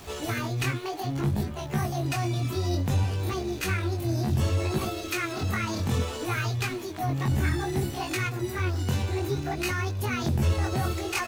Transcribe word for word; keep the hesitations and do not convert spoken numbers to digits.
หลายครั้งไม่ได้ทำผิดแต่ก็ยังโดนอยู่ดีไม่มีทางให้หนีมันไม่มีทางให้ไปหลายครั้งที่โดนคำถามว่ามึงเกิดมาทำไมมันยิ่งกดน้อยใจตกลงคือเรา